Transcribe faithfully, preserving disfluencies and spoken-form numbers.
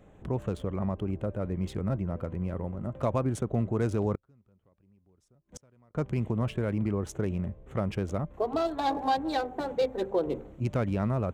profesor la maturitate a demisionat din Academia Română, capabil să concureze oricând pentru a primi bursă, s-a remarcat prin cunoașterea limbilor străine, franceza, italiana,